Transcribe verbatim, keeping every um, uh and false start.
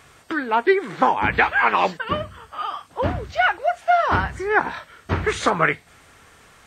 Bloody murder and a... Oh, oh, Jack, what's that? Yeah, somebody